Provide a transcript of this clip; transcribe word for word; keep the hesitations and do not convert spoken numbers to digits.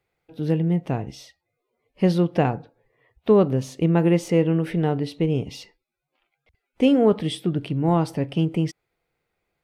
alimentares. Resultado: todas emagreceram no final da experiência. Tem um outro estudo que mostra quem tem